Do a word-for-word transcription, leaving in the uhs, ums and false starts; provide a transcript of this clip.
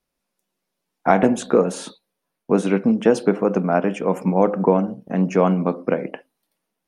"Adam's Curse" was written just before the marriage of Maud Gonne and John McBride.